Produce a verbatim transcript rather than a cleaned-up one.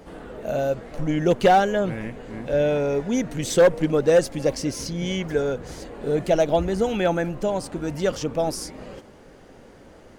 euh, plus local, oui, oui. Euh, oui, plus sobre, plus modeste, plus accessible euh, qu'à la grande maison. Mais en même temps, ce que veut dire, je pense,